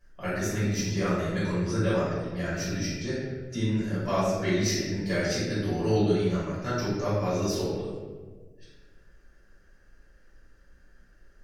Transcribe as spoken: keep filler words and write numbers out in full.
Arkasındaki düşünceyi anlayıp konumuza devam edelim. Yani şu düşünce, dinin bazı belli şeylerin gerçekte doğru olduğunu inanmaktan çok daha fazlası olduğu.